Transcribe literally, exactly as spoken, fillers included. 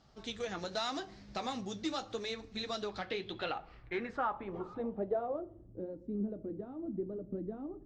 කිකෝ හැමදාම තමන් බුද්ධිමත්ව මේ පිළිබඳව කටයුතු කළා. ඒ නිසා අපි මුස්ලිම් ප්‍රජාව, සිංහල ප්‍රජාව, දෙමළ ප්‍රජාව